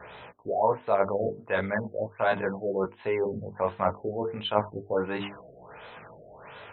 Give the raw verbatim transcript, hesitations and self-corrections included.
Die Aussage, der Mensch erscheint im Holozän, ist aus naturwissenschaftlicher Sicht